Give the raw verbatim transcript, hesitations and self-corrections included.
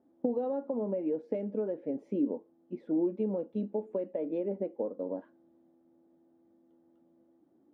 Jugaba como mediocentro defensivo y su último equipo fue Talleres de Córdoba.